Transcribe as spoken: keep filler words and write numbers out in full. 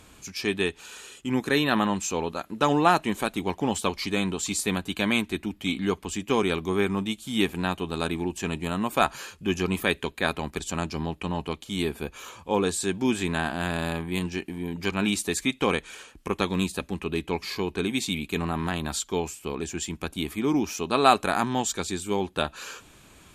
succede in Ucraina, ma non solo. Da, da un lato, infatti, qualcuno sta uccidendo sistematicamente tutti gli oppositori al governo di Kiev, nato dalla rivoluzione di un anno fa. Due giorni fa è toccato a un personaggio molto noto a Kiev, Oles Buzina, eh, giornalista e scrittore, protagonista appunto dei talk show televisivi, che non ha mai nascosto le sue simpatie filorusso. Dall'altra, a Mosca si è svolta